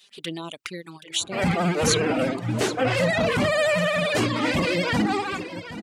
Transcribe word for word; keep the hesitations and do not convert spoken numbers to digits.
He did not appear to understand.